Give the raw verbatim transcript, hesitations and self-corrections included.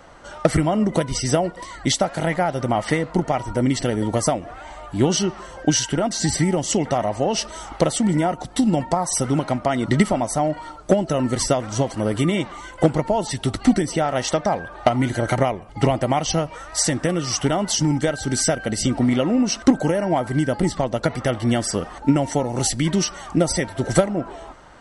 afirmando que a decisão está carregada de má-fé por parte da Ministra da Educação. E hoje, os estudantes decidiram soltar a voz para sublinhar que tudo não passa de uma campanha de difamação contra a Universidade Lusófona da Guiné, com propósito de potenciar a estatal, Amílcar Cabral. Durante a marcha, centenas de estudantes, no universo de cerca de cinco mil alunos, percorreram a avenida principal da capital guineense. Não foram recebidos na sede do governo,